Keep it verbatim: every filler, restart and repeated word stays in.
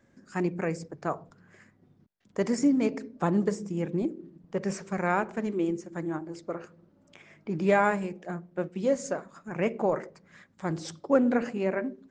gaan die prys betaal. Dit is nie net wanbestuur nie, dit is 'n verraad van die mense van Johannesburg. Die D A het 'n bewese rekord van skoon regering,